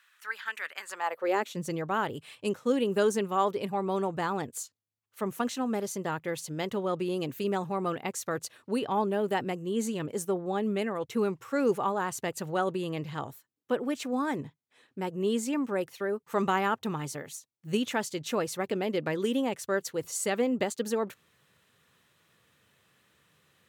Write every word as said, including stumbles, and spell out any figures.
three hundred enzymatic reactions in your body, including those involved in hormonal balance. From functional medicine doctors to mental well-being and female hormone experts, we all know that magnesium is the one mineral to improve all aspects of well-being and health. But which one? Magnesium Breakthrough from Bioptimizers, the trusted choice recommended by leading experts with seven best-absorbed